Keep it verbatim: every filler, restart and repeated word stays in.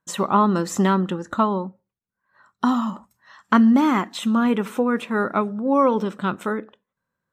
were almost numbed with cold. Oh, a match might afford her a world of comfort.